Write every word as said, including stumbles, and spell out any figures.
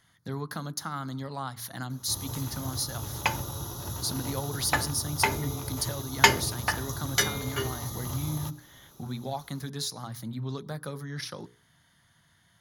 There will come a time in your life, and I'm speaking to myself. Some of the older seasoned saints in here, you can tell the younger saints, there will come a time in your life where you will be walking through this life and you will look back over your shoulder